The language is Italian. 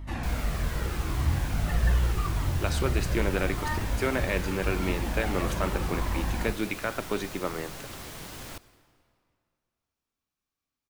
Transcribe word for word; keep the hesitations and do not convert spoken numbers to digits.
La sua gestione della ricostruzione è generalmente, nonostante alcune critiche, giudicata positivamente.